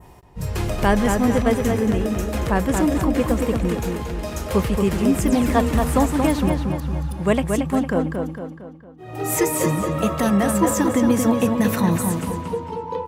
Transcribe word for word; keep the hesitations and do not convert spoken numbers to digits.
Pas besoin de base de données, pas besoin de compétences techniques. Profitez d'une semaine gratuite sans engagement. Walaxy point com. Ceci est un ascenseur de maison Etna France.